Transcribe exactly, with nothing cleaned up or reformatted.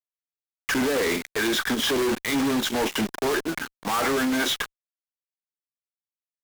Today, it is considered England's most important modernist